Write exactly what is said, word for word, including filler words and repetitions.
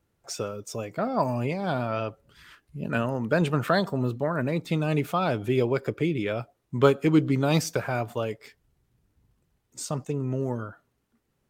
So it's like, oh, yeah, you know, Benjamin Franklin was born in eighteen ninety-five via Wikipedia. But it would be nice to have like something more